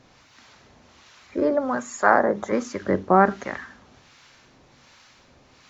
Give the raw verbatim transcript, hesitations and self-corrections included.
фильмы с сарой джессикой паркер